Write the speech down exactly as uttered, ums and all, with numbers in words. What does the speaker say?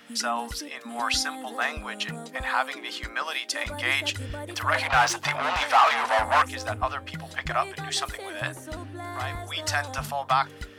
themselves in more simple language and, and having the humility to engage and to recognize that the only value of our work is that other people pick it up and do something with it, right? We tend to fall back